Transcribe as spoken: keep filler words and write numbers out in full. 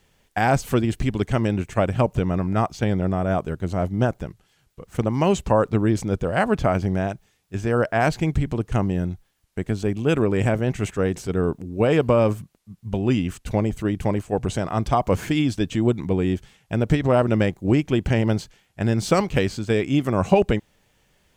ask for these people to come in to try to help them. And I'm not saying they're not out there because I've met them. But for the most part, the reason that they're advertising that is they're asking people to come in because they literally have interest rates that are way above belief, twenty-three, twenty-four percent, on top of fees that you wouldn't believe. And the people are having to make weekly payments. And in some cases, they even are hoping